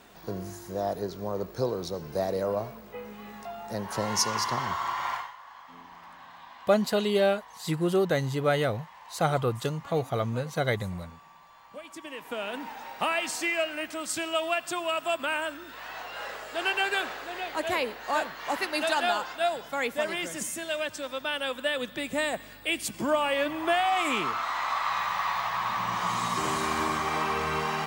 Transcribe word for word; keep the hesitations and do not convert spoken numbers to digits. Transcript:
That is one of the pillars of that era and transcends time. पांचालीया nineteen eighty-five आव शाहादतजों फाव खालामनो जागायदोंमोन. Wait a minute, Fern. I see a little silhouette of a man. No, no, no, no, no, no. Okay, no, I, I think we've no, done no, that. No, very funny. There is Chris. a silhouette of a man over there with big hair. It's Brian May.